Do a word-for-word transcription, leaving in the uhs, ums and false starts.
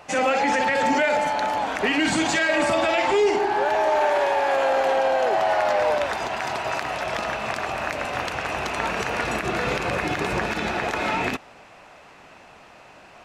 Ça va que cette lettre ouverte, ils nous soutiennent, ils sont avec vous.